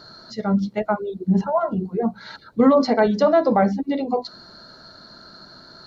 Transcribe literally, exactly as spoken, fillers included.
이런 기대감이 있는 상황이고요. 물론 제가 이전에도 말씀드린 것처럼